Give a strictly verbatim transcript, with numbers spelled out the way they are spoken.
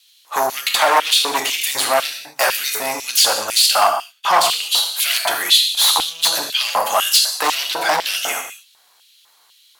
who worked tirelessly to keep things running, everything would suddenly stop. Hospitals, factories, schools, and power plants, they all depend on you.